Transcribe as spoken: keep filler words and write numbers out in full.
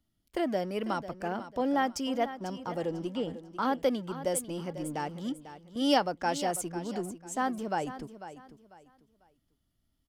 ಚಿತ್ರದ ನಿರ್ಮಾಪಕ ಪೊಲ್ಲಾಚಿ ರತ್ನಂ ಅವರೊಂದಿಗೆ ಆತನಿಗಿದ್ದ ಸ್ನೇಹದಿಂದಾಗಿ ಈ ಅವಕಾಶ ಸಿಗುವುದು ಸಾಧ್ಯವಾಯಿತು.